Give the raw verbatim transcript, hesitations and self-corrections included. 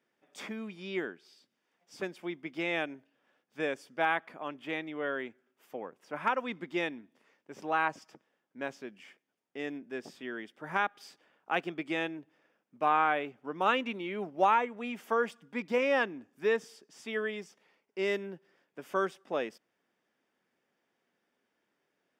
two years since we began this back on January fourth. So how do we begin this last message in this series? Perhaps I can begin by reminding you why we first began this series in the first place.